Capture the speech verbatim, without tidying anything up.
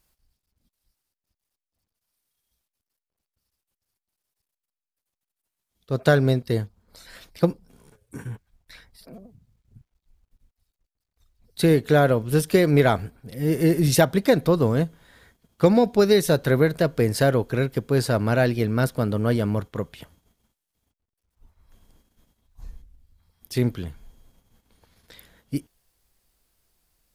Totalmente. Com- Sí, claro, pues es que, mira, eh, eh, y se aplica en todo, ¿eh? ¿Cómo puedes atreverte a pensar o creer que puedes amar a alguien más cuando no hay amor propio? Simple. Y